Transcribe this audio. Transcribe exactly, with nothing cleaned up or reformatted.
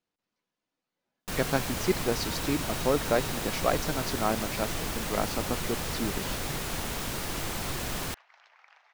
Er praktizierte das System erfolgreich mit der Schweizer Nationalmannschaft und dem Grasshopper Club Zürich.